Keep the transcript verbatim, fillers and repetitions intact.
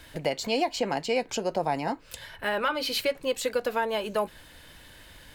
Serdecznie. Jak się macie? Jak przygotowania? E, mamy się świetnie, przygotowania idą